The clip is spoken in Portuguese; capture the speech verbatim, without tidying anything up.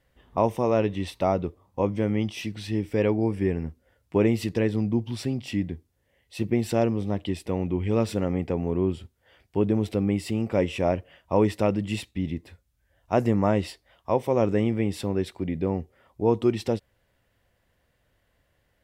Ao falar de Estado, obviamente Chico se refere ao governo, porém se traz um duplo sentido. Se pensarmos na questão do relacionamento amoroso, podemos também se encaixar ao estado de espírito. Ademais, ao falar da invenção da escuridão, o autor está